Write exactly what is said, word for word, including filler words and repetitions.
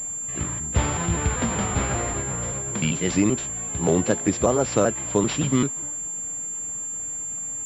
Diese sind Montag bis Donnerstag von sieben